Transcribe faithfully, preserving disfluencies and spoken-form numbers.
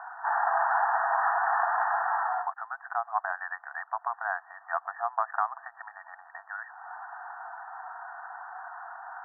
Bakanlığı çıkan haberlere göre Papa Francis yaklaşan başkanlık seçimiyle ilgili görüş